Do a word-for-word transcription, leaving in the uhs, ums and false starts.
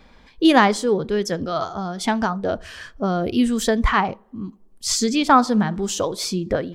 一来是我对整个呃香港的呃艺术生态嗯实际上是蛮不熟悉的，